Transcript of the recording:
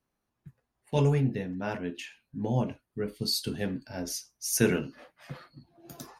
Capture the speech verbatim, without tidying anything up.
Following their marriage, Maud refers to him as Cyril.